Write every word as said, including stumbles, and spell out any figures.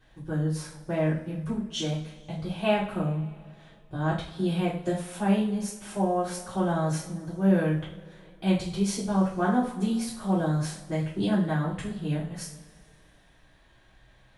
Wolf wear a bootjack and a hair comb, but he had the finest false collars in the world, and it is about one of these collars that we are now to hear